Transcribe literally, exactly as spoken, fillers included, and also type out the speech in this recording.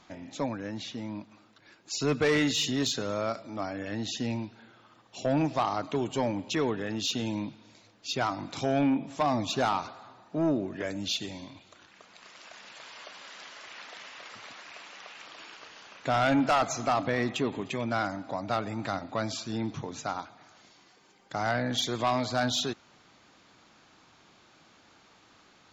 众人心，慈悲喜舍暖人心，弘法度众救人心，想通放下悟人心。感恩大慈大悲救苦救难广大灵感观世音菩萨，感恩十方三世